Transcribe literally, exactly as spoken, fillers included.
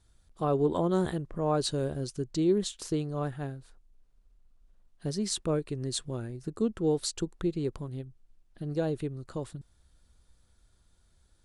I will honour and prize her as the dearest thing I have." As he spoke in this way, the good dwarfs took pity upon him, and gave him the coffin.